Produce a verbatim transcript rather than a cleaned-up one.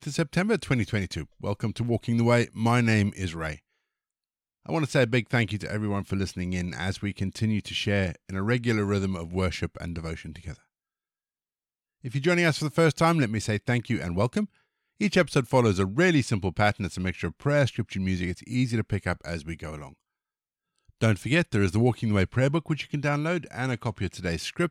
For September twenty twenty-two, welcome to Walking the Way. My name is Ray. I want to say a big thank you to everyone for listening in as we continue to share in a regular rhythm of worship and devotion together. If you're joining us for the first time, let me say thank you and welcome. Each episode follows a really simple pattern. It's a mixture of prayer, scripture, and music. It's easy to pick up as we go along. Don't forget, there is the Walking the Way prayer book, which you can download, and a copy of today's script,